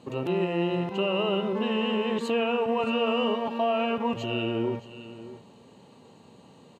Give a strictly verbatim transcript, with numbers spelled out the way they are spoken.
我的你真理，千万人还不知。